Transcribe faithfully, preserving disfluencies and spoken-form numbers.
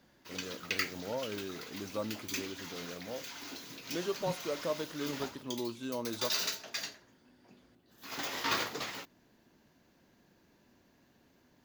derrière moi et les amis que je vais laisser derrière moi. Mais je pense qu'avec les nouvelles technologies, on est déjà...